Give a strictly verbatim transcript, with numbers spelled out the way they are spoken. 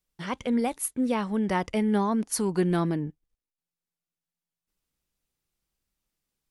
hat im letzten Jahrhundert enorm zugenommen.